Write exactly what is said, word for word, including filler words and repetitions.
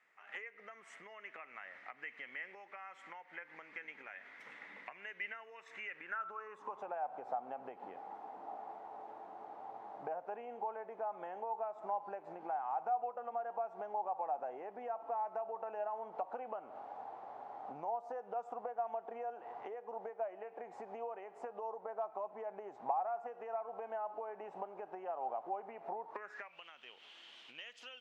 एकदम स्नो निकालना है। अब देखिए मैंगो का स्नो फ्लेक बन के निकला है, हमने बिना वॉश किए बिना धोए इसको चलाया आपके सामने। अब देखिए बेहतरीन क्वालिटी का मैंगो का स्नो फ्लेक्स निकला है। आधा बोतल हमारे पास मैंगो का पड़ा था, ये भी आपका आधा बोतल अराउंड तकरीबन नौ से दस रुपए का मटेरियल, एक रुपए का इलेक्ट्रिसिटी और एक से दो रुपए का कप या डिश, बारह से तेरह रुपए में आपको ये डिश बन के तैयार होगा। कोई भी फ्रूट टेस्ट का आप बनाते हो नेचुरल